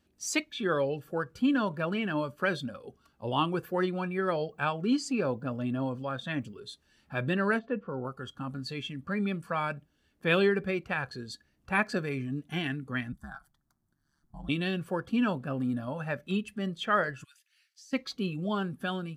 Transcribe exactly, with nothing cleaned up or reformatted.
Six-year-old Fortino Galeno of Fresno, along with forty-one-year-old Alicio Galeno of Los Angeles, have been arrested for workers' compensation premium fraud, failure to pay taxes, tax evasion, and grand theft. Molina and Fortino Galeno have each been charged with sixty-one felony